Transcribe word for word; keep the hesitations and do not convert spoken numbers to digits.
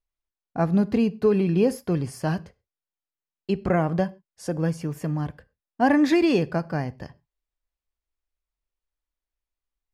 А внутри то ли лес, то ли сад. И правда, согласился Марк, оранжерея какая-то.